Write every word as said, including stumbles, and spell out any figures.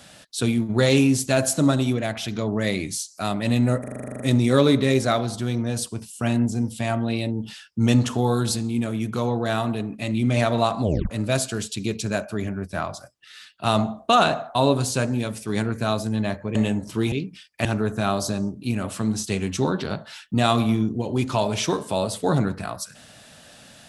So you raise, that's the money you would actually go raise. Um, and in, in the early days, I was doing this with friends and family and mentors. And, you know, you go around and, and you may have a lot more investors to get to that three hundred thousand. Um, but all of a sudden you have three hundred thousand in equity and then three hundred thousand, you know, from the state of Georgia. Now you, what we call the shortfall is four hundred thousand.